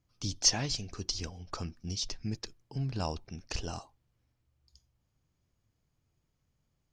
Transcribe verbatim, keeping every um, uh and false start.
Die Zeichenkodierung kommt nicht mit Umlauten klar.